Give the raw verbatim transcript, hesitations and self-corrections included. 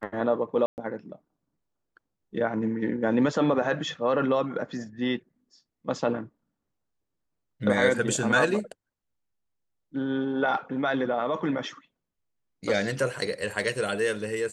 انا باكلها وحاجات لا. يعني يعني مثلا ما بحبش الحوار اللي هو بيبقى فيه الزيت مثلا. ما الحاجات دي بتحبش انا ب... المقلي؟ لا المقلي لا، انا باكل مشوي يعني انت بس. الحاجات الحاجات العاديه اللي هي